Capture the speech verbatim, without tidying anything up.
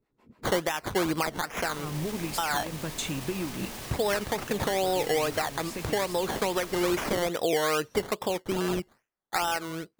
So that's where you might have some uh, poor impulse control, or that um, poor emotional regulation, or difficulty um,